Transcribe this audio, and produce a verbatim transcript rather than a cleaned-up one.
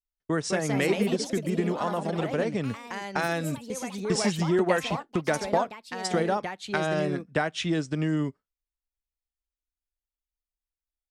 We're saying, We're saying maybe, maybe this could be the new Anna van der Breggen, and, and this is the year, this is the year where she took that spot straight up, and that she is the new